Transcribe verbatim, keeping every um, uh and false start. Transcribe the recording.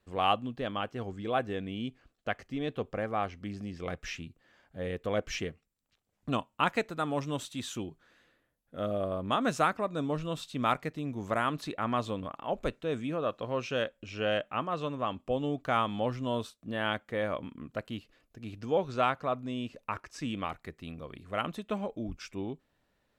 zvládnutý a máte ho vyladený, tak tým je to pre váš biznis lepší. Je to lepšie. No, aké teda možnosti sú? Máme základné možnosti marketingu v rámci Amazonu. A opäť to je výhoda toho, že, že Amazon vám ponúka možnosť nejakého, takých, takých dvoch základných akcií marketingových. V rámci toho účtu